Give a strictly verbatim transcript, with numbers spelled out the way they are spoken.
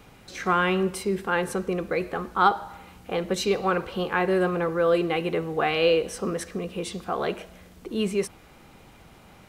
Trying to find something to break them up, and but she didn't want to paint either of them in a really negative way, so miscommunication felt like the easiest.